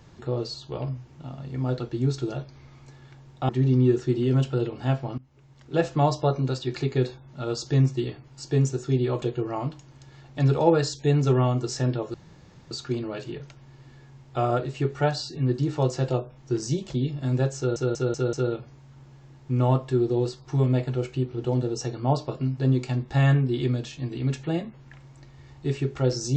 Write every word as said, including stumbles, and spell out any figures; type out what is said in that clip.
because, well, uh, you might not be used to that. I really need a three D image, but I don't have one. Left mouse button, just you click it, uh, spins the spins the three D object around, and it always spins around the center of the screen right here. Uh, if you press in the default setup the Z key, and that's a, a, a, a nod to those poor Macintosh people who don't have a second mouse button, then you can pan the image in the image plane. If you press Z